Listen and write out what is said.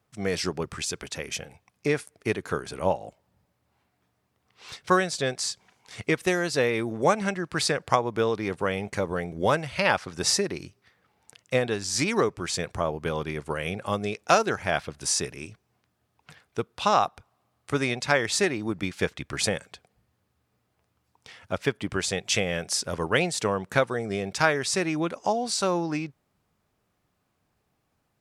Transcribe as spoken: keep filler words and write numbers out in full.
measurable precipitation, if it occurs at all. For instance, if there is a one hundred percent probability of rain covering one half of the city and a zero percent probability of rain on the other half of the city, the pop for the entire city would be fifty percent. A fifty percent chance of a rainstorm covering the entire city would also lead